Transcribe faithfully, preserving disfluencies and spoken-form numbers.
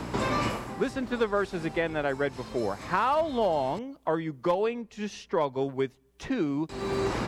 Listen to the verses again that I read before. How long are you going to struggle with two